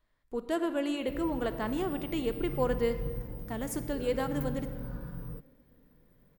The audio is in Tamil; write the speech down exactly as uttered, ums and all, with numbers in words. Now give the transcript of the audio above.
புத்தக வெளியீடுக்கு உங்களை தனியா விட்டுட்டு எப்படி போறது? தலை சுத்தல் ஏதாவது வந்துடு.